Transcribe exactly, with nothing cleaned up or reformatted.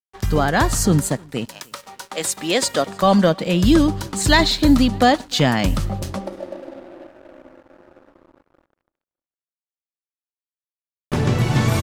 द्वारा सुन सकते हैं। S B S dot com dot A you slash Hindi पर जाएं।